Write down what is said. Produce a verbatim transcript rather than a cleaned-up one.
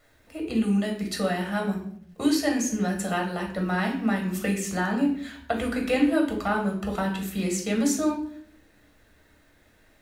Ilona Victoria Hammer. Udsendelsen var tilrettelagt af mig, Maiken Friis Lange, og du kan genhøre programmet på Radio fires hjemmeside.